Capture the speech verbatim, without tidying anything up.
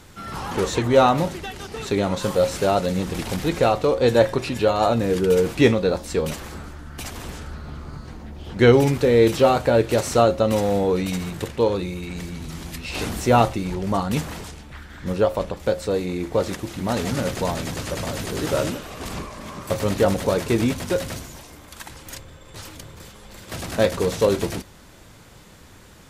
Proseguiamo, seguiamo sempre la strada, niente di complicato, ed eccoci già nel pieno dell'azione. Grunt e Jakar che assaltano i dottori, gli scienziati umani. Hanno già fatto a pezzo ai quasi tutti i marine qua in questa parte del livello. Affrontiamo qualche hit. Ecco, il solito